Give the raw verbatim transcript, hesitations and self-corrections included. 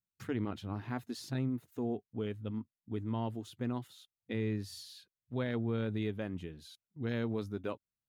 pretty much, and I have the same thought with the with Marvel spin-offs, is where were the Avengers? Where was the Doc?